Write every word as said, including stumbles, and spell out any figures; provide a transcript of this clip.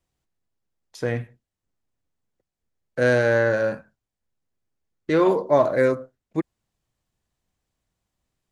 Sim. É, eu, ó, eu